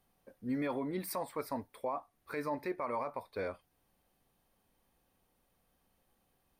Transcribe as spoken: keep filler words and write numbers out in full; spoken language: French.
Numéro mille cent soixante-trois, présenté par le rapporteur.